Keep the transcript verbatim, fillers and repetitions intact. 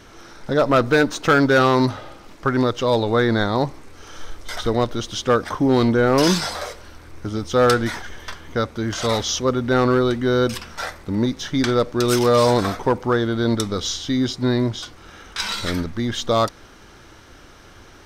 I got my vents turned down pretty much all the way now, so I want this to start cooling down because it's already got these all sweated down really good. The meat's heated up really well and incorporated into the seasonings and the beef stock.